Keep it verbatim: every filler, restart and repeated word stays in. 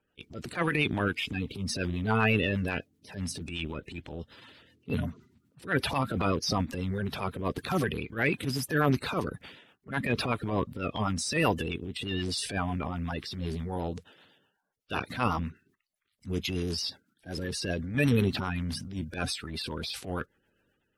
But the cover date, March nineteen seventy-nine, and that tends to be what people, you know, if we're going to talk about something, we're going to talk about the cover date, right? Because it's there on the cover. We're not going to talk about the on sale date, which is found on Mike's Amazing World dot com, which is, as I've said many, many times, the best resource for